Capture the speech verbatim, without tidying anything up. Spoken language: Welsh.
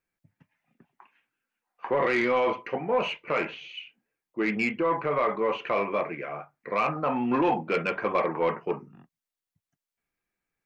Chwaraeodd Thomas Price, gweinidog cyfagos Calfaria, ran amlwg yn y cyfarfod hwn.